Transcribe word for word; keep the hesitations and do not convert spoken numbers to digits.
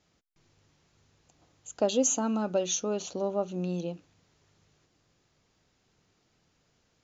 скажи самое большое слово в мире